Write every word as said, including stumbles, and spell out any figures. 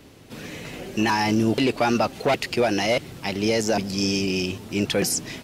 na ni ukweli kwamba kwa tukiwa naye aliweza kujiintroduce